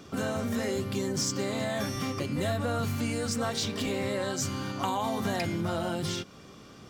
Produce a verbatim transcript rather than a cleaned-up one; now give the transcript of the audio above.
The vacant stare, it never feels like she cares all that much.